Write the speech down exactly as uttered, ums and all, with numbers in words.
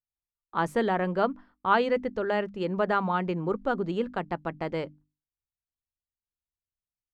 அசல் அரங்கம் ஆயிரத்து தொள்ளாயிரத்து எண்பதாம் ஆண்டின் முற்பகுதியில் கட்டப்பட்டது.